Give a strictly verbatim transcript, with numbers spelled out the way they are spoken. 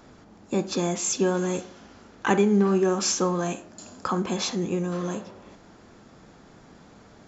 yeah Jess, you're like, I didn't know you're so like compassionate, you know, like